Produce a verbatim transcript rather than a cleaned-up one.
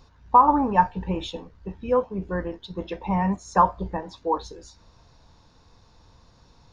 Following the occupation, the field reverted to the Japan Self-Defense Forces.